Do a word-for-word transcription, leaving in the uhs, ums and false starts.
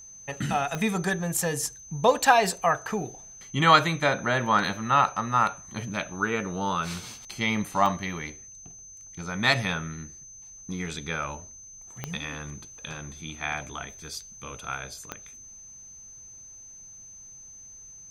And, uh, Aviva Goodman says, bow ties are cool. You know, I think that red one, if I'm not, I'm not, that red one came from Pee-wee. Because I met him years ago. Really? And, and he had, like, just bow ties, like,